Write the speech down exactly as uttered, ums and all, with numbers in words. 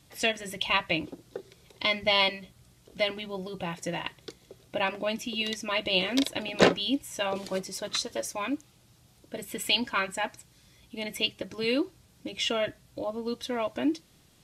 serves as a capping, and then then we will loop after that. But I'm going to use my bands, I mean my beads, so I'm going to switch to this one. But it's the same concept. You're going to take the blue, make sure all the loops are opened,